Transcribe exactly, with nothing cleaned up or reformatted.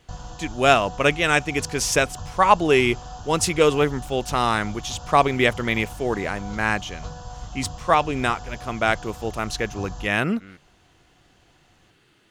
did well. But again, I think it's because Seth's probably, once he goes away from full-time, which is probably going to be after Mania forty, I imagine, he's probably not going to come back to a full-time schedule again. Mm.